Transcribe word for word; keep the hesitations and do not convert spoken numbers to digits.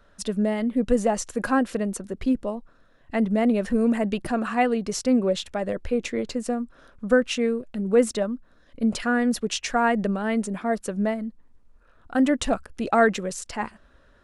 of men who possessed the confidence of the people, and many of whom had become highly distinguished by their patriotism, virtue, and wisdom, in times which tried the minds and hearts of men, undertook the arduous task.